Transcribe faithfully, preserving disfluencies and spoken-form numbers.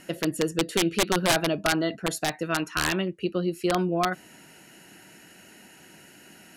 differences between people who have an abundant perspective on time and people who feel more